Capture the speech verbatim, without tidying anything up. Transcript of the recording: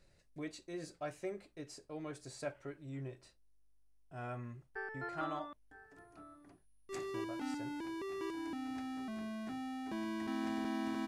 which is, I think it's almost a separate unit. Um, you cannot...